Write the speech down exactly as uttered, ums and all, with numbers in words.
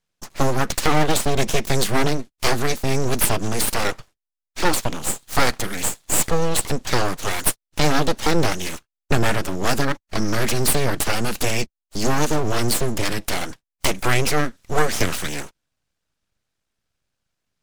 who worked tirelessly to keep things running, everything would suddenly stop. Hospitals, factories, schools, and power plants, they all depend on you. No matter the weather, emergency, or time of day, you're the ones who get it done. At Grainger, we're here for you.